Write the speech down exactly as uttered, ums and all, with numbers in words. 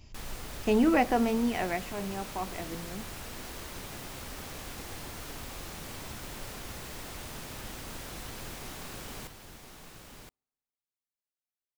Can you recommend me a restaurant near Fourth Avenue?